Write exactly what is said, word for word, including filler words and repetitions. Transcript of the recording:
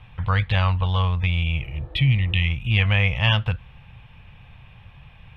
breakdown below the two hundred D E M A at the